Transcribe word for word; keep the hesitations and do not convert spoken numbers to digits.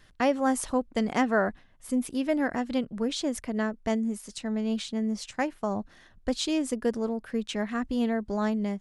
I have less hope than ever, since even her evident wishes could not bend his determination in this trifle. But she is a good little creature, happy in her blindness.